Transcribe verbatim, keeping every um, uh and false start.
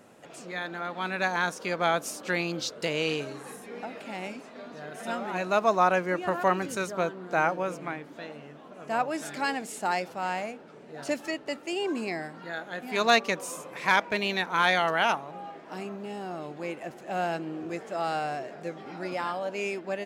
Yeah, no, I wanted to ask you about Strange Days. Okay. Yeah, so I love a lot of your performances, but that was my fave. That was time. Kind of sci-fi yeah. to fit the theme here. Yeah, I yeah. feel like it's happening in I R L. I know. Wait, um, with uh, the reality, what is